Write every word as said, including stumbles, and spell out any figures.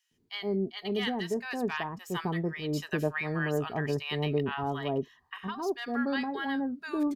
And, and, and again, this goes back to some degree to the framers' understanding of, like, a House member might want to move